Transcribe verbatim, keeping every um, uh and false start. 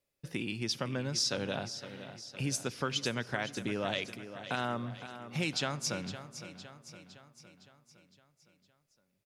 He's from Minnesota. He's the first Democrat to be like, um, hey, Johnson,